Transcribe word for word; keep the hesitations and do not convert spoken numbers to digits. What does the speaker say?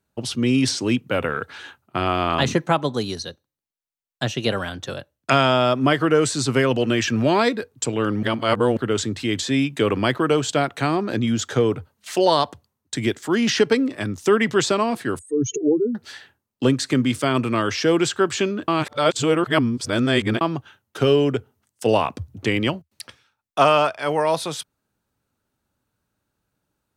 helps me sleep better. Um, I should probably use it. I should get around to it. Uh, Microdose is available nationwide. To learn more about microdosing T H C, go to microdose dot com and use code FLOP to get free shipping and thirty percent off your first order. Links can be found in our show description. Uh, then they can come code FLOP. Daniel? Uh, and we're also